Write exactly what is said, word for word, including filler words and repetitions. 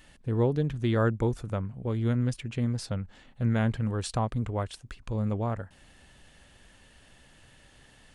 They rolled into the yard, both of them, while you and Mister Jameson and Manton were stopping to watch the people in the water.